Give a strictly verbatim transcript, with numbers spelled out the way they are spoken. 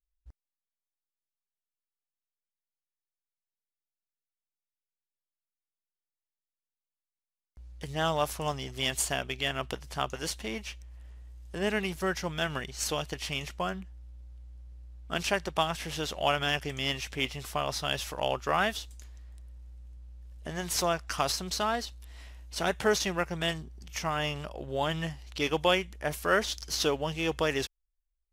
And now I'll fill on the Advanced tab again up at the top of this page. And then underneath Virtual Memory, select the Change button. Uncheck the box where it says Automatically Manage Paging File Size for all drives. And then select Custom Size. So I'd personally recommend trying one gigabyte at first. So one gigabyte is